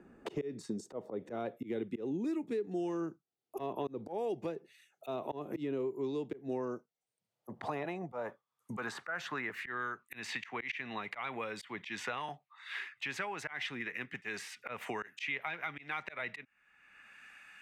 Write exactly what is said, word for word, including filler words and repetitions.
kids and stuff like that, you got to be a little bit more uh, on the ball, but uh, you know, a little bit more planning. But but especially if you're in a situation like I was with Giselle, Giselle was actually the impetus uh, for it. She, I, I mean, not that I didn't